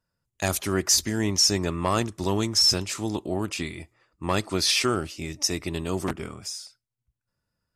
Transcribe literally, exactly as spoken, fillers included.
After experiencing a mind-blowing sensual orgy, Mike was sure he had taken an overdose.